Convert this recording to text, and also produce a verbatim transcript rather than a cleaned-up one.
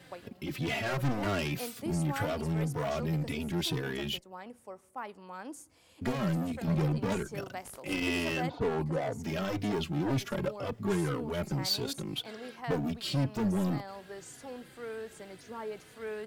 If you have a knife when you're traveling abroad in dangerous areas, gun, you can get a better gun. And so the, the idea is we always try to upgrade our weapon systems, but we keep the one.